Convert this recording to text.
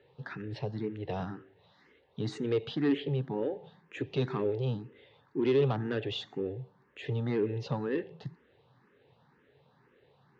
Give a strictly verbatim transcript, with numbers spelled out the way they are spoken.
감사드립니다. 예수님의 피를 힘입어 주께 가오니 우리를 만나주시고 주님의 음성을 듣